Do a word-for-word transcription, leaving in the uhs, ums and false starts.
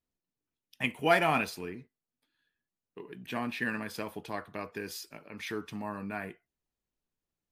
And quite honestly, John, Sharon, and myself will talk about this, I'm sure, tomorrow night.